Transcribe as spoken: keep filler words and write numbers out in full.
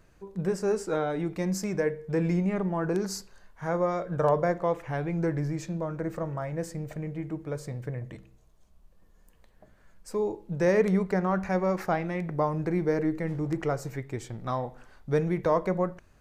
This is, uh, you can see that the linear models have a drawback of having the decision boundary from minus infinity to plus infinity. So there you cannot have a finite boundary where you can do the classification. Now when we talk about